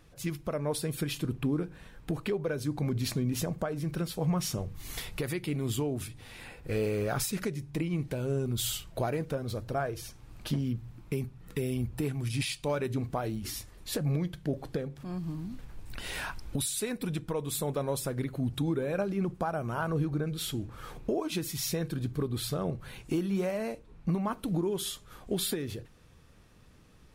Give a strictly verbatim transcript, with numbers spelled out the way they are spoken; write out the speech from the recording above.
para a nossa infraestrutura, porque o Brasil, como eu disse no início, é um país em transformação. Quer ver quem nos ouve? É, há cerca de trinta anos, quarenta anos atrás, que em, em termos de história de um país, isso é muito pouco tempo, uhum. O centro de produção da nossa agricultura era ali no Paraná, no Rio Grande do Sul. Hoje esse centro de produção, ele é no Mato Grosso, ou seja,